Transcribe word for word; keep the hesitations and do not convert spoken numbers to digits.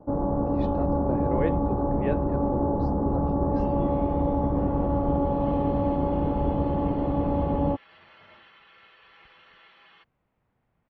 Die Stadt Bayreuth durchquert er von Osten nach Westen.